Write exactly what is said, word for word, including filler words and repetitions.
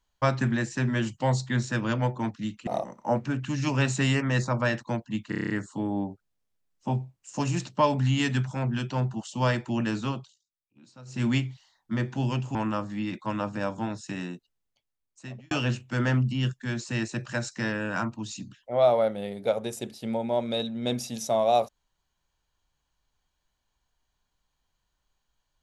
Pas te blesser, mais je pense que c'est vraiment compliqué. On peut toujours essayer, mais ça va être compliqué. Il faut, faut, faut juste pas oublier de prendre le temps pour soi et pour les autres. Ça, c'est oui. Mais pour retrouver qu'on avait, qu'on avait avant, c'est, c'est dur et je peux même dire que c'est, c'est presque euh, impossible. Ouais, ouais, mais garder ces petits moments, même, même s'ils sont rares,